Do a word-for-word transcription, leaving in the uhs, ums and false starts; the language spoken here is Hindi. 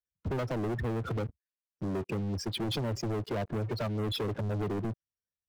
थोड़ा सा लेट है ये खबर, लेकिन सिचुएशन ऐसी है कि आप लोगों के सामने शेयर करना जरूरी